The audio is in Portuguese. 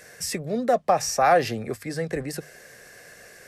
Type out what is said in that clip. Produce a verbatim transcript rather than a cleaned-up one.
Segunda passagem, eu fiz a entrevista